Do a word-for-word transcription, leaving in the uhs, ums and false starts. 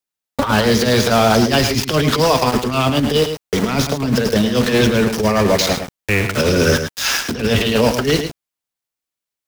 Es, es, ya es histórico, afortunadamente, y más como entretenido que es ver jugar al Barça. Sí. Eh, desde que llegó Flick,